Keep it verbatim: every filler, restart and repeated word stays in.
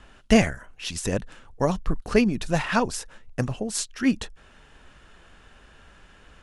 "There," she said, "or I'll proclaim you to the house and the whole street."